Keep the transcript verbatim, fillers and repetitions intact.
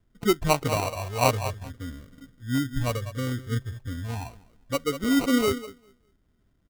could talk about a lot of different things. You had a very interesting knowledge. But the reason that